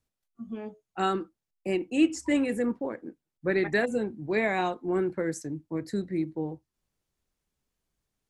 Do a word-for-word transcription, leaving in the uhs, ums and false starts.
Mm-hmm. Um, and each thing is important, but it doesn't wear out one person or two people